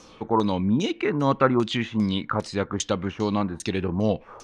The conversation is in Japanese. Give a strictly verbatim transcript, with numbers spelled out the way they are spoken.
ところの三重県の辺りを中心に活躍した武将なんですけれども、